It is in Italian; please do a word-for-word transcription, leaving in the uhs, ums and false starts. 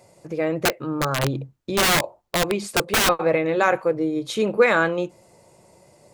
Praticamente mai. Io ho visto piovere nell'arco di cinque anni